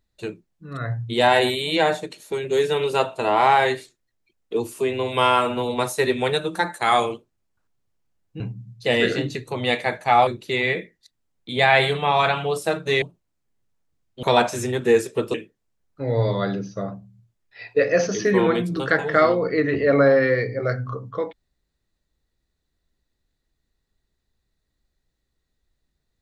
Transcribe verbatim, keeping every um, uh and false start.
Não é. E aí, acho que foi uns dois anos atrás, eu fui numa, numa cerimônia do cacau, Hum, que aí a sei. gente comia cacau e que e aí uma hora a moça deu um chocolatezinho desse pra todo mundo. Olha só. É, essa E foi um cerimônia momento do cacau, gostosinho. ele, ela é, ela, é qual